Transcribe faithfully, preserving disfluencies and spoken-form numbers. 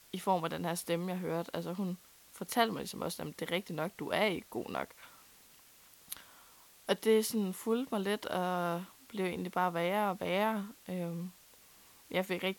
i form af den her stemme, jeg hørte. Altså hun fortalte mig ligesom også, at det er rigtigt nok, du er ikke god nok. Og det sådan fulgte mig lidt, og blev egentlig bare værre og værre. Øhm, jeg fik rigtig